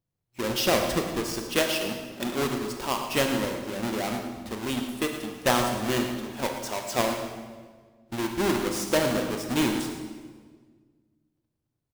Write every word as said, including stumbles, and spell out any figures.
Yuan Shao took this suggestion and ordered his top general Yuan Liang to lead fifty thousand men to help Cao Cao. Lu Bu was stunned at this news.